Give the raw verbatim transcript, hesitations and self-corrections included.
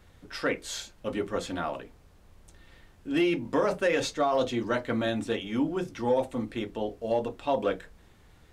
traits of your personality. The birthday astrology recommends that you withdraw from people or the public